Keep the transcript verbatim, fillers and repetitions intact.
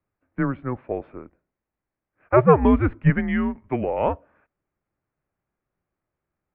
there is no falsehood. Has not Moses given you the law?